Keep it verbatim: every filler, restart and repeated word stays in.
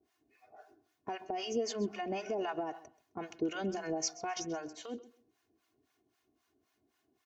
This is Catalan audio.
El país és un planell elevat, amb turons en les parts del sud.